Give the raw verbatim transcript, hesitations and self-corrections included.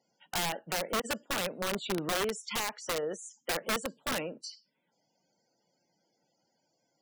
Uh, there is a point, once you raise taxes, there is a point